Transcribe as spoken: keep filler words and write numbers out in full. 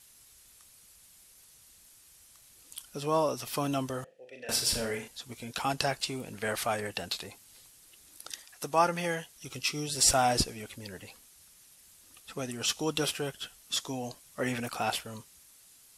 as well as a phone number will be necessary so we can contact you and verify your identity. At the bottom here, you can choose the size of your community. So whether you're a school district, school, or even a classroom,